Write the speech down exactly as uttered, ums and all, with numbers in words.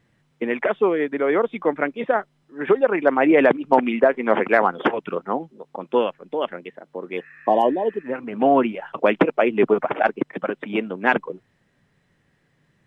En el caso de, de lo de Orsi con franqueza, yo le reclamaría la misma humildad que nos reclama a nosotros, ¿no? Con toda, con toda franqueza, porque para hablar hay que tener memoria. A cualquier país le puede pasar que esté persiguiendo un narco, ¿no?